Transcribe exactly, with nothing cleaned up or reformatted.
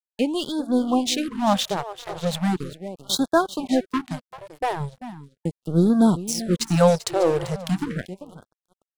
In the evening, when she had washed up and was ready, she felt in her pocket and found the three nuts which the old toad had given her.